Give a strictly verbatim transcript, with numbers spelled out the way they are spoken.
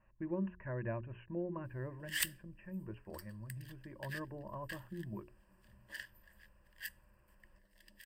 We once carried out a small matter of renting some chambers for him when he was the Honourable Arthur Holmwood.